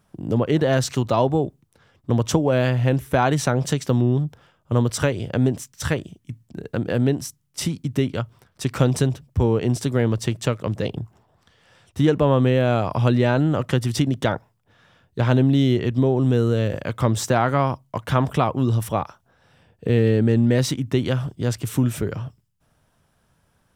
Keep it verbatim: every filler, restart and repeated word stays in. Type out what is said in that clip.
Nummer et er at skrive dagbog. Nummer to er at have en færdig sangtekst om ugen. Og nummer tre er mindst, tre, er mindst ti idéer til content på Instagram og TikTok om dagen. Det hjælper mig med at holde hjernen og kreativiteten i gang. Jeg har nemlig et mål med at komme stærkere og kampklar ud herfra. Øh, med en masse idéer, jeg skal fuldføre.